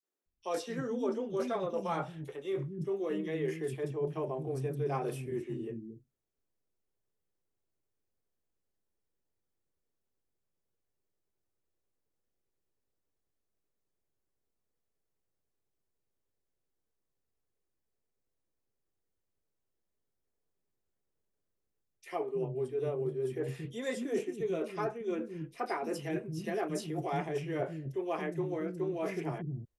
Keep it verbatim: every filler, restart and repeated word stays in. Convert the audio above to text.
哦，其实如果中国上了的话，肯定中国应该也是全球票房贡献最大的区域之一。差不多，我觉得，我觉得确，因为确实这个他这个他打的前前两个情怀还是中国还是中国人中国市场